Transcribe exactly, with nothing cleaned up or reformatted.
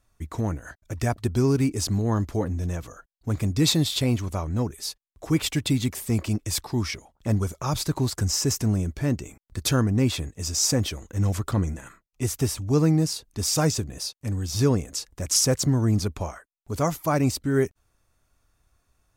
Corner, adaptability is more important than ever. When conditions change without notice, quick strategic thinking is crucial, and with obstacles consistently impending, determination is essential in overcoming them. It's this willingness, decisiveness, and resilience that sets Marines apart. With our fighting spirit,